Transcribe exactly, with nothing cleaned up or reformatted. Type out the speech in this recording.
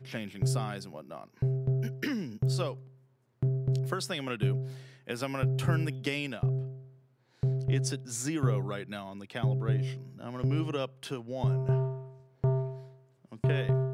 changing size and whatnot. So, first thing I'm going to do is I'm going to turn the gain up. It's at zero right now on the calibration. Now I'm going to move it up to one. Okay.